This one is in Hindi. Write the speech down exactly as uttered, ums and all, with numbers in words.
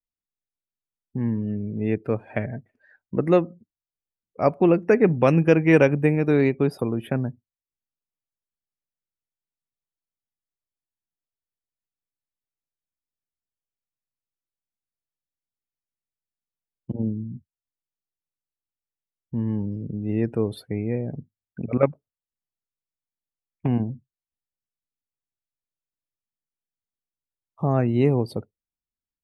हुँ, ये तो है। मतलब आपको लगता है कि बंद करके रख देंगे तो ये कोई सॉल्यूशन है? हुँ, हुँ, ये तो सही है। मतलब हुँ, हाँ, ये हो सक